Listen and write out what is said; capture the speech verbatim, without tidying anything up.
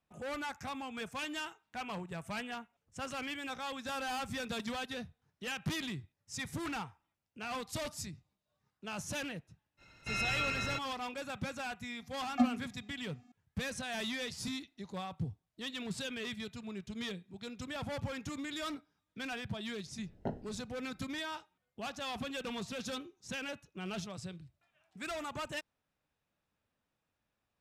kuona kama umefanya kama hujafanya. Sasa mimi nakaa wizara ya afya, nitajuaje? Ya pili, Sifuna na Otsotsi na Senate sasa hiyo wanasema wanaongeza pesa ati four hundred fifty billion. Pesa ya U H C iko hapo. Nyinyi mseme hivyo tu, munitumie. Mkinitumia four point two million, mimi nalipa U H C. Msiponitumia, wacha wafanye demonstration Senate na National Assembly. Vile unapata